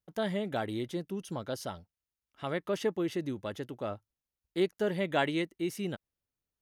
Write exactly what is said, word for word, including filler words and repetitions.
आतां हे गाडयेचें तूंच म्हाका सांग. हांवें कशे पयशे दिवपाचे तुका? एक तर हे गाडयेंत एसी ना.